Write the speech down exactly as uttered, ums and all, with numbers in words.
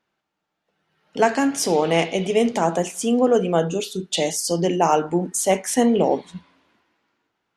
La canzone è diventata il singolo di maggior successo dell'album Sex and Love.